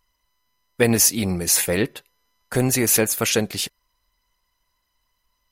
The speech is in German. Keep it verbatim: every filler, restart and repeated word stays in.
Wenn es Ihnen missfällt, können Sie es selbstverständlich